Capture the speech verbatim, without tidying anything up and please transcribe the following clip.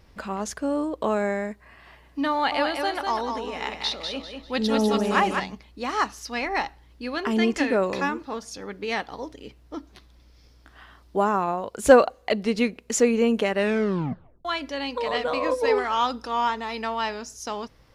Costco or? No, it, oh, was, it was an Aldi, Aldi actually, actually, which no was surprising. Way. Yeah, swear it. You wouldn't I think a go. composter would be at Aldi. Wow. So did you? So you didn't get it? No, I didn't get oh, it no. because they were all gone. I know I was so